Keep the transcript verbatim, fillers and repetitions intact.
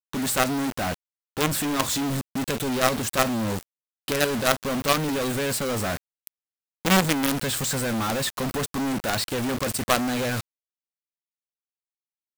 pelo Estado Militar, pondo fim ao regime ditatorial do Estado Novo, que era liderado por António de Oliveira Salazar. O movimento das Forças Armadas, composto por militares que haviam participado na Guerra